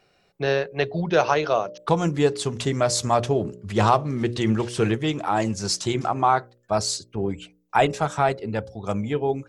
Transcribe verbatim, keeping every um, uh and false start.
eine, eine gute Heirat. Kommen wir zum Thema Smart Home. Wir haben mit dem Luxor Living ein System am Markt, was durch Einfachheit in der Programmierung